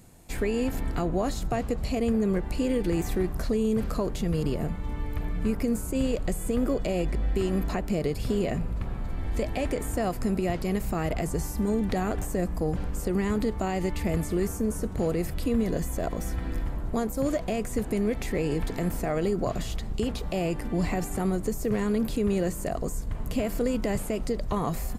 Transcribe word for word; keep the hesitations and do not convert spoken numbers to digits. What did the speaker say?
Retrieved are washed by pipetting them repeatedly through clean culture media. You can see a single egg being pipetted here. The egg itself can be identified as a small dark circle surrounded by the translucent supportive cumulus cells. Once all the eggs have been retrieved and thoroughly washed, each egg will have some of the surrounding cumulus cells carefully dissected off